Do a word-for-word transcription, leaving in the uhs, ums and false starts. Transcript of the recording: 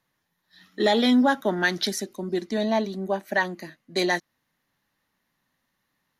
La lengua comanche se convirtió en la lingua franca de la ciudad.